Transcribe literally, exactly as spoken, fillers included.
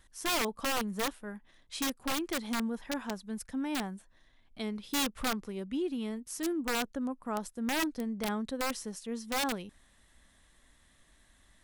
So, calling Zephyr, she acquainted him with her husband's commands, and he, promptly obedient, soon brought them across the mountain down to their sister's valley.